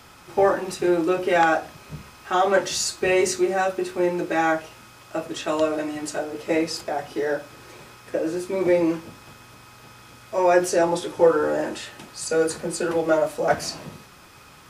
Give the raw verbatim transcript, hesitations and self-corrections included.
Important to look at how much space we have between the back of the cello and the inside of the case back here, because it's moving, oh, I'd say almost a quarter of an inch, so it's a considerable amount of flex.